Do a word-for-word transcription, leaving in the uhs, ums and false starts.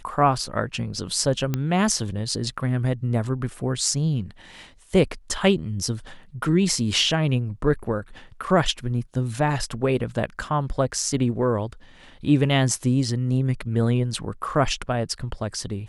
cross-archings of such a massiveness as Graham had never before seen. Thick titans of greasy, shining brickwork crushed beneath the vast weight of that complex city world, even as these anemic millions were crushed by its complexity.